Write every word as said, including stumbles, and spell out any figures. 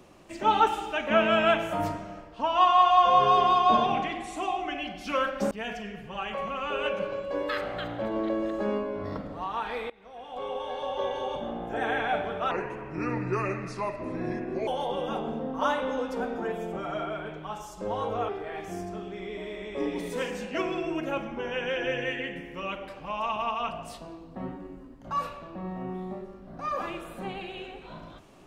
Discuss the guests. How did so many jerks get invited? I know there were like millions of people. I would have preferred a smaller guest list. Who said you would have made the cut? Ah. I say